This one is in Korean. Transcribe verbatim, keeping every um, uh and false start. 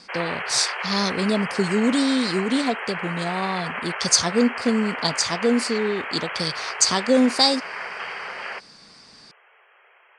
또 아 왜냐면 그 요리 요리할 때 보면 이렇게 작은 큰 아 작은 술 이렇게 작은 사이